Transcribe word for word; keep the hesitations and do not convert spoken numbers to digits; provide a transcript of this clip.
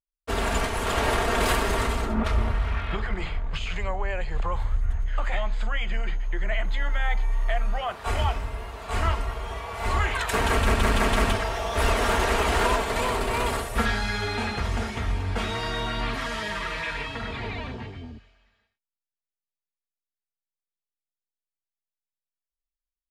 Look at me. We're shooting our way out of here, bro. Okay. On three, dude. You're gonna empty your mag and run. One, two, three.